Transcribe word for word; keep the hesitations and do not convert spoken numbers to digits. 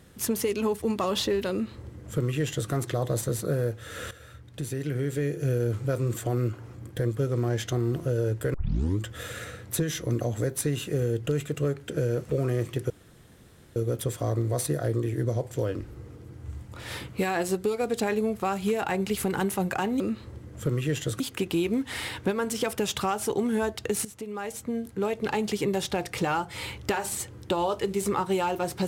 zum Sedelhof-Umbau schildern? Für mich ist das ganz klar, dass das, äh, die Sedelhöfe äh, werden von den Bürgermeistern äh, Gönn und Zisch und auch Wetzig äh, durchgedrückt, äh, ohne die Bürger zu fragen, was sie eigentlich überhaupt wollen. Ja, also Bürgerbeteiligung war hier eigentlich von Anfang an für mich ist das nicht gegeben. Wenn man sich auf der Straße umhört, ist es den meisten Leuten eigentlich in der Stadt klar, dass dort in diesem Areal was passiert.